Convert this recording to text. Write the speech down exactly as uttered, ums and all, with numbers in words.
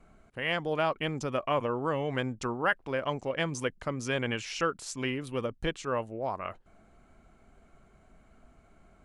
He ambled out into the other room, and directly Uncle Emslick comes in in his shirt sleeves with a pitcher of water.